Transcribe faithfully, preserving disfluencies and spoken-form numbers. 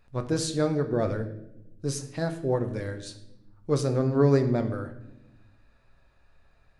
But this younger brother, this half-ward of theirs, was an unruly member.